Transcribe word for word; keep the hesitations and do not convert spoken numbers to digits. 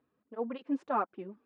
Nobody can stop you.